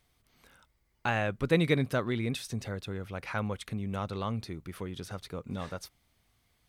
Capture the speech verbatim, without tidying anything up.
Uh, but then you get into that really interesting territory of like, how much can you nod along to before you just have to go, no, that's